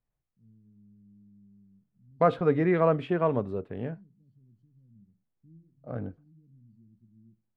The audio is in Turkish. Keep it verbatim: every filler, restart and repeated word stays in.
Başka da geriye kalan bir şey kalmadı zaten ya. Aynen.